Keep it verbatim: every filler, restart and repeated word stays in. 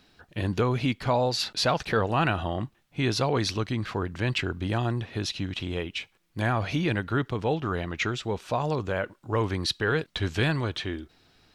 And though he calls South Carolina home, he is always looking for adventure beyond his Q T H. Now he and a group of older amateurs will follow that roving spirit to Vanuatu.